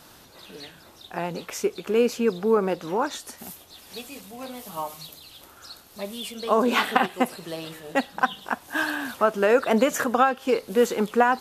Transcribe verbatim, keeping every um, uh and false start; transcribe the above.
Ja. En ik, ik lees hier boer met worst. Dit is boer met ham. Maar die is een beetje oh, ja. ingewikkeld gebleven. Wat leuk. En dit gebruik je dus in plaats